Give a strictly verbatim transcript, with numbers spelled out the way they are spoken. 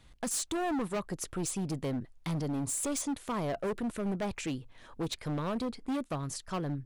A storm of rockets preceded them, and an incessant fire opened from the battery, which commanded the advanced column.